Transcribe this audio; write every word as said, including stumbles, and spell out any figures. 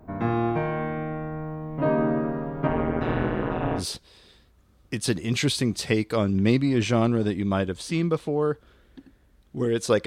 It's an interesting take on maybe a genre that you might have seen before, where it's like